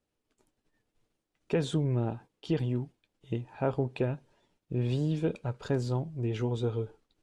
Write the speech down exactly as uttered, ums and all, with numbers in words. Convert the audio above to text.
Kazuma Kiryu et Haruka vivent à présent des jours heureux.